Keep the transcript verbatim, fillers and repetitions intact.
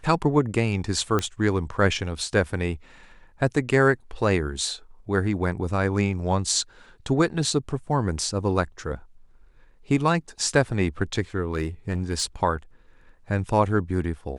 Cowperwood gained his first real impression of Stephanie at the Garrick Players, where he went with Eileen once to witness a performance of Elektra. He liked Stephanie particularly in this part and thought her beautiful.